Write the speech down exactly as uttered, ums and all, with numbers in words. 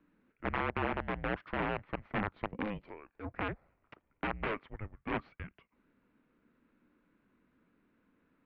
and all by the most triumphant thoughts of all time. Okay? And that's when I would does it.